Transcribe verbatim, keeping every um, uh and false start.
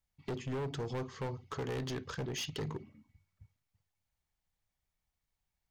Étudiante au Rockford College près de Chicago.